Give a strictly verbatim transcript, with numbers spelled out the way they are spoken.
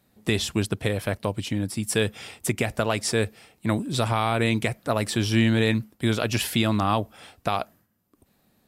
this was the perfect opportunity to to get the likes of, you know, Zaha in, get the likes of Zuma in, because I just feel now that